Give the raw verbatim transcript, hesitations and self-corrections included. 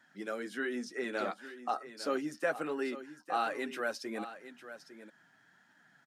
You know, he's he's you know, uh, so he's definitely uh, interesting and interesting and.